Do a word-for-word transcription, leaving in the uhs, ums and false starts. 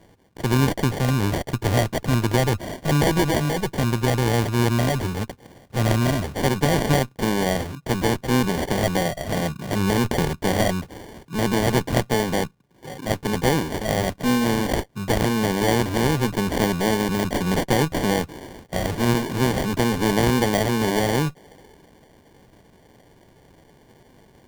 So these two families could perhaps come together, and maybe they'll never come together as we imagine it, and I know. But it does help to, uh, to go through this, to have a, a, a mentor, to have maybe other couple that, like in the days, uh, a few years down the road here, who can say, boy, we made some mistakes, or uh, here are some things we learned along the way.